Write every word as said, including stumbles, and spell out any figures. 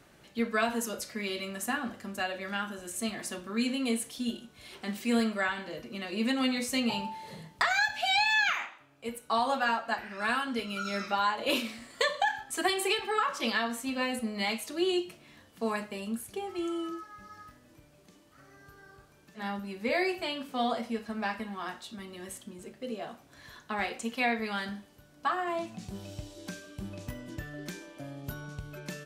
Your breath is what's creating the sound that comes out of your mouth as a singer. So breathing is key, and feeling grounded. You know, even when you're singing, up here, it's all about that grounding in your body. So thanks again for watching. I will see you guys next week for Thanksgiving. And I will be very thankful if you'll come back and watch my newest music video. All right, take care everyone. Bye.